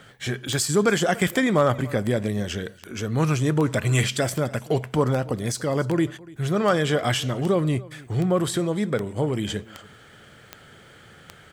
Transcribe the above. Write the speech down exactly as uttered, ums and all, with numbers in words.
Že, že si zoberieš, že aké vtedy mal napríklad vyjadrenia, že, že možno že neboli tak nešťastné a tak odporné ako dneska, ale boli že normálne, že až na úrovni humoru silno výberu. Hovorí, že